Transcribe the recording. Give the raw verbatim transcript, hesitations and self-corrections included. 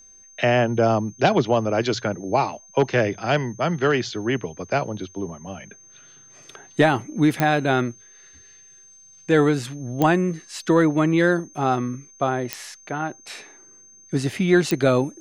And um, that was one that I just kind of, wow, okay, I'm I'm very cerebral, but that one just blew my mind. Yeah, we've had, um, there was one story one year um, by Scott, it was a few years ago,